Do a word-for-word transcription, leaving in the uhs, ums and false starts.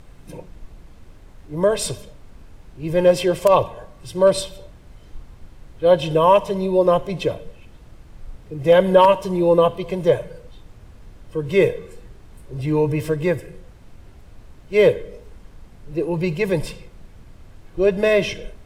Be merciful, even as your Father is merciful. Judge not, and you will not be judged. Condemn not, and you will not be condemned. Forgive, and you will be forgiven. Give, and it will be given to you. Good measure,